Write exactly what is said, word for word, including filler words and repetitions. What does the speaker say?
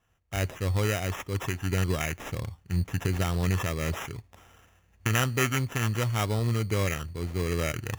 قطره های اشکا چکیدن رو عکس‌ها. این تیک زمانش عوض شد. اینم بگیم که اینجا هوامونو دارن باز دوره برگرد.